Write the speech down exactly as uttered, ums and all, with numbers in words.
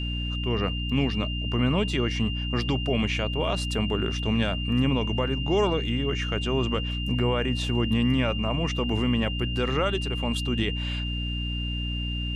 тоже нужно упомянуть, и очень жду помощи от вас, тем более, что у меня немного болит горло, и очень хотелось бы говорить сегодня не одному, чтобы вы меня поддержали. Телефон в студии